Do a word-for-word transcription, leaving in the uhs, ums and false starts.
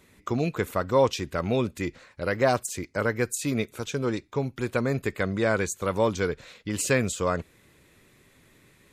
comunque fagocita molti ragazzi, ragazzini, facendoli completamente cambiare, stravolgere il senso anche